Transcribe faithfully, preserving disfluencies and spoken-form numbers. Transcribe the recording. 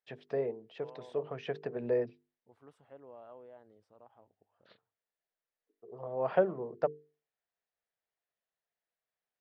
شيفتين، شيفت آه، الصبح وشيفت بالليل. وفلوسه حلوة أوي يعني صراحة و هو حلو. طب